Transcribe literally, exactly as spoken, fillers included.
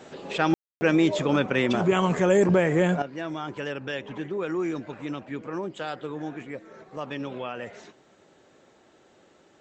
siamo amici come prima. Abbiamo anche l'airbag, eh? Abbiamo anche l'airbag, tutti e due, lui è un pochino più pronunciato, comunque va bene uguale.